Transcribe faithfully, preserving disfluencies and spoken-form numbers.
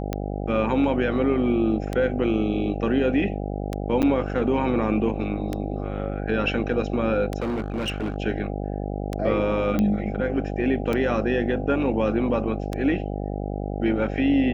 فهم بيعملوا الفراخ بالطريقة دي، فهم خدوها من عندهم. آه، هي عشان كده اسمها اتسمت ناشفيل تشيكن. ايوه. فالفراخ بتتقلي بطريقة عادية جدا، وبعدين بعد ما تتقلي بيبقى فيه